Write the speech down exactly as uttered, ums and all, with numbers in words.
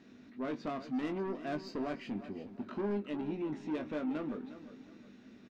Right Soft's manual S selection tool, the cooling and heating C F M numbers,